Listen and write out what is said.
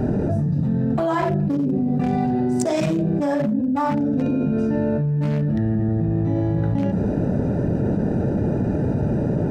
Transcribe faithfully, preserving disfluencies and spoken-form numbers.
like you say good night.